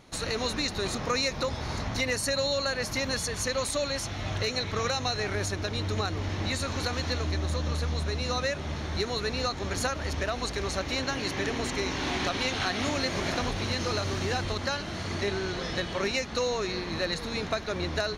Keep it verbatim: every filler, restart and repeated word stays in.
Hemos visto en su proyecto, tiene cero dólares, tiene cero soles en el programa de reasentamiento humano. Y eso es justamente lo que nosotros hemos venido a ver y hemos venido a conversar. Esperamos que nos atiendan y esperemos que también anulen, porque estamos pidiendo la nulidad total del, del proyecto y del estudio de impacto ambiental.